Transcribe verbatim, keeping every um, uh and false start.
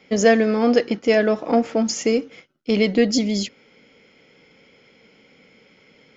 Les lignes allemandes étaient alors enfoncées et les deux divisions